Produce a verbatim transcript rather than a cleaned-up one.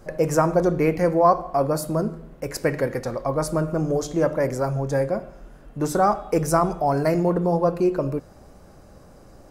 Exam का जो date है वो आप अगस्त मंथ एक्सपेक्ट करके चलो, अगस्त मंथ में मोस्टली आपका एग्ज़ाम हो जाएगा। दूसरा, एग्ज़ाम ऑनलाइन मोड में होगा कि कंप्यूटर